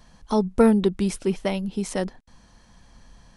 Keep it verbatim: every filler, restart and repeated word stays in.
"I'll burn the beastly thing," he said.